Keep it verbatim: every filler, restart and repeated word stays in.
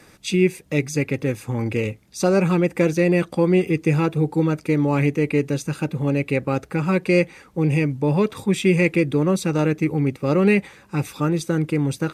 Chief executive होंगे। सदर हामिद करज़ई ने कौमी इत्तेहाद हुकूमत के मुआहिदे के दस्तखत होने के बाद कहा कि उन्हें बहुत खुशी है कि दोनों सदारती उम्मीदवारों ने अफगानिस्तान के मुस्तक़बिल